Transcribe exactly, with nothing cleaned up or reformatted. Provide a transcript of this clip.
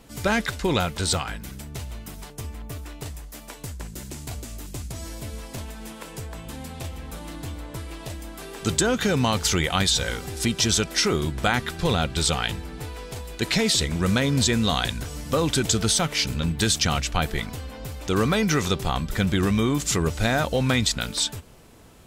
Back pull-out design. The Derco Mark three I S O features a true back pull-out design. The casing remains in line, bolted to the suction and discharge piping. The remainder of the pump can be removed for repair or maintenance.